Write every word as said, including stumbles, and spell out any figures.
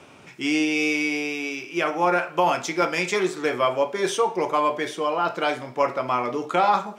E, e agora, bom, antigamente eles levavam a pessoa, colocavam a pessoa lá atrás no porta-mala do carro